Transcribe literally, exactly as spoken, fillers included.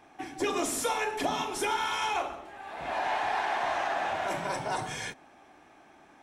till the sun comes up.